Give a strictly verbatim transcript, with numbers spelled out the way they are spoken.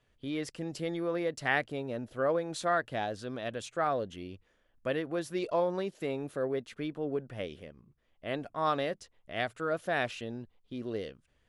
He is continually attacking and throwing sarcasm at astrology, but it was the only thing for which people would pay him, and on it, after a fashion, he lived.